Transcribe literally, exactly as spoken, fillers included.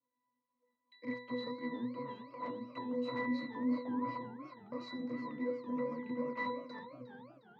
Estos atributos, junto con su físico musculoso, hacen de Goliath una máquina perfecta.